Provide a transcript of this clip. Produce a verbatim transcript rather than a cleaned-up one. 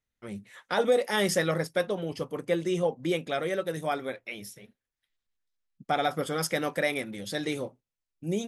mí. Albert Einstein lo respeto mucho porque él dijo bien claro, oye lo que dijo Albert Einstein, para las personas que no creen en Dios. Él dijo, ni